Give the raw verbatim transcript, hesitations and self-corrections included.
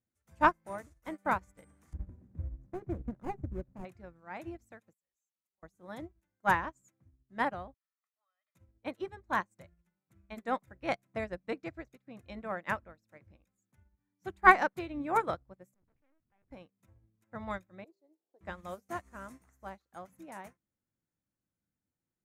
chalkboard, and frosted. Fondant can also be applied to a variety of surfaces: porcelain, glass, metal, wood, and even plastic. And don't forget, there's a big difference between indoor and outdoor spray paints. So try updating your look with a simple can of spray paint. For more information, click on Lowe's dot com slash L C I